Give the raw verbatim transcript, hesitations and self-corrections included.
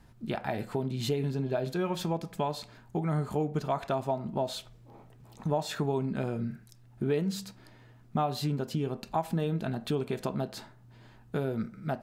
ja, eigenlijk gewoon die zevenentwintigduizend euro of zo wat het was. Ook nog een groot bedrag daarvan was, was gewoon um, winst. Maar we zien dat hier het afneemt. En natuurlijk heeft dat met, um, met